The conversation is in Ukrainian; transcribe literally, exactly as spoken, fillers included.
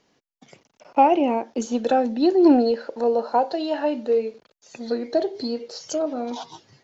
Харя зібрав білий міх волохатої гайди, витер під з чола.